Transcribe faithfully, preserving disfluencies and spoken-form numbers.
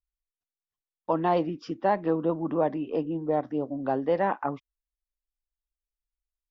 Hona iritsita, geure buruari egin behar diegun galdera hauxe.